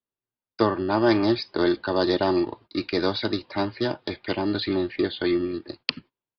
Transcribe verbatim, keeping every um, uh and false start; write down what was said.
Tornaba en esto el caballerango, y quedóse á distancia, esperando silencioso y humilde.